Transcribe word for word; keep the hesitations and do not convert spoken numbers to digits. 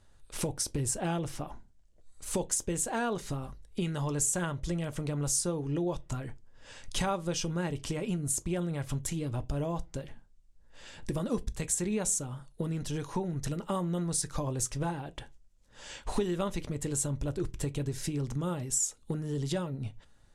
Foxbase Alpha. Foxbase Alpha innehåller samplingar från gamla soul-låtar, covers och märkliga inspelningar från tv-apparater. Det var en upptäcktsresa och en introduktion till en annan musikalisk värld. Skivan fick mig till exempel att upptäcka The Field Mice och Neil Young,